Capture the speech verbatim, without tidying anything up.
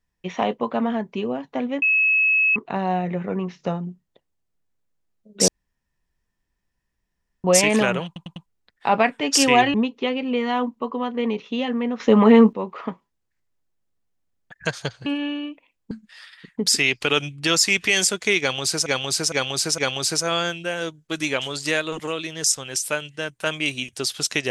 esa época más antigua, tal vez, a los Rolling Stones. Sí, Bueno, claro. aparte que Sí, igual Mick Jagger le da un poco más de energía, al menos se mueve un poco. Mm, sí, pero yo sí pienso que digamos esa, digamos esa, digamos esa, digamos esa banda, pues digamos ya los Rolling Stones están tan tan viejitos, pues que ya